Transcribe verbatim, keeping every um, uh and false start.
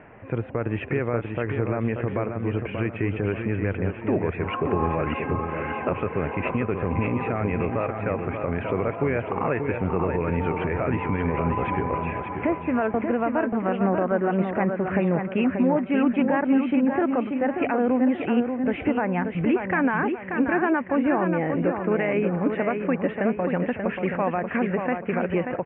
coraz bardziej śpiewać, także dla mnie to bardzo duże przeżycie i cieszę się niezmiernie. Długo się przygotowywaliśmy. Zawsze są jakieś niedociągnięcia, niedotarcia, coś tam jeszcze brakuje, ale jesteśmy zadowoleni, że przyjechaliśmy i możemy zaśpiewać. Festiwal odgrywa bardzo ważną rolę dla mieszkańców Hajnówki. Młodzi ludzie garną się nie tylko do cerkwi, ale również i do śpiewania. Bliska nas impreza na poziomie, do której no, trzeba swój też ten poziom też poszlifować. Każdy festiwal jest